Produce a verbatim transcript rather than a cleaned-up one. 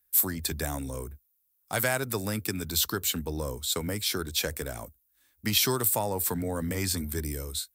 free to download. I've added the link in the description below, so make sure to check it out. Be sure to follow for more amazing videos.